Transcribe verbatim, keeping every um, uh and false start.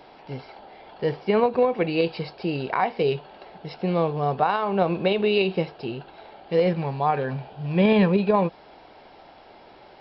This, the Steel Locomotive or the H S T? I say the Steel Locomotive, but I don't know, maybe H S T. It is more modern. Man, we going